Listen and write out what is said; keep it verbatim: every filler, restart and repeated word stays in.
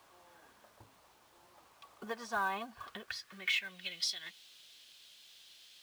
the design. Oops, make sure I'm getting centered.